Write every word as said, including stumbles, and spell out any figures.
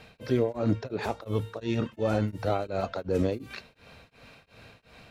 تستطيع أن تلحق بالطير وأنت على قدميك.